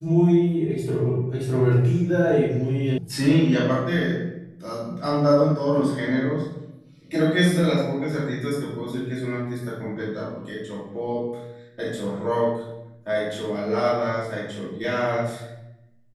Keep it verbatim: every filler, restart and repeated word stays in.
muy extro- extrovertida y muy... Sí, y aparte ha, han dado en todos los géneros. Creo que es de las pocas artistas que puedo decir que es una artista completa porque ha hecho pop, ha hecho rock, ha hecho baladas, ha hecho jazz.